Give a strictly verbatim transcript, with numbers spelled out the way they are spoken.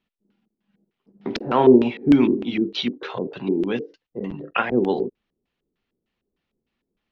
Tell me whom you keep company with, and I will